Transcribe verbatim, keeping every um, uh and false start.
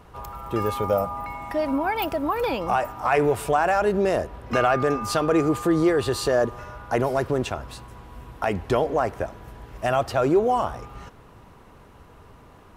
do this without. Good morning, good morning. I, I will flat out admit that I've been somebody who for years has said, I don't like wind chimes. I don't like them. And I'll tell you why.